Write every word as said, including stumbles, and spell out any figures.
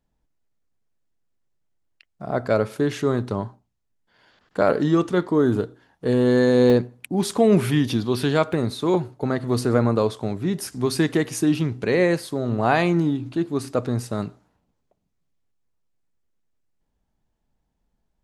Ah, cara, fechou então. Cara, e outra coisa, é, os convites, você já pensou como é que você vai mandar os convites? Você quer que seja impresso, online? O que que você está pensando?